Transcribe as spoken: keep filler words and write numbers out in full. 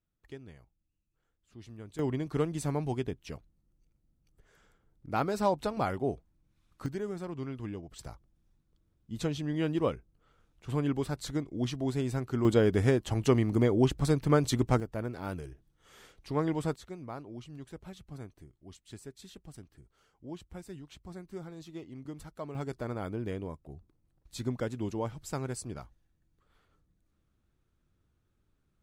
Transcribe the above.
겠네요. 수십 년째 우리는 그런 기사만 보게 됐죠. 남의 사업장 말고 그들의 회사로 눈을 돌려봅시다. 이천십육 년 일월 조선일보 사측은 오십오 세 이상 근로자에 대해 정점임금의 오십 퍼센트만 지급하겠다는 안을, 중앙일보 사측은 만 오십육 세 팔십 퍼센트, 오십칠 세 칠십 퍼센트, 오십팔 세 육십 퍼센트 하는 식의 임금 삭감을 하겠다는 안을 내놓았고 지금까지 노조와 협상을 했습니다.